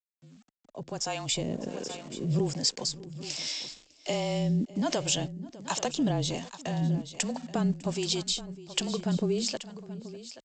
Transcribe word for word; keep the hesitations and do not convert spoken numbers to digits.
opłacają się w równy sposób. No dobrze, a w takim razie, czy mógłby Pan powiedzieć, czy mógłby Pan powiedzieć, dlaczego